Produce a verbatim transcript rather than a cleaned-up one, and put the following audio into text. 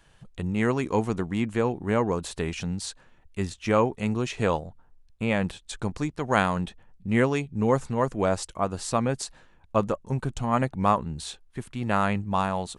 and nearly over the Reedville Railroad stations is Joe English Hill, and to complete the round, nearly north-northwest are the summits of the Unkatonac Mountains, fifty-nine miles